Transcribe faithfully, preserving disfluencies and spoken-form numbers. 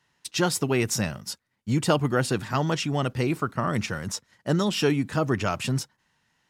It's just the way it sounds. You tell Progressive how much you want to pay for car insurance, and they'll show you coverage options